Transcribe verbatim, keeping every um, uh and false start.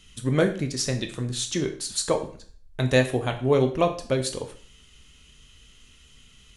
was remotely descended from the Stuarts of Scotland, and therefore had royal blood to boast of.